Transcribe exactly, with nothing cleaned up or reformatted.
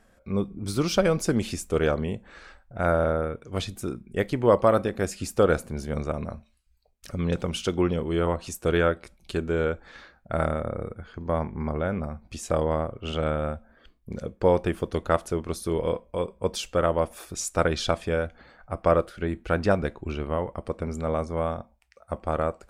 no, wzruszającymi historiami. E, właśnie co, jaki był aparat, jaka jest historia z tym związana. Mnie tam szczególnie ujęła historia, kiedy e, chyba Malena pisała, że po tej fotokawce po prostu o, o, odszperała w starej szafie aparat, który jej pradziadek używał, a potem znalazła aparat,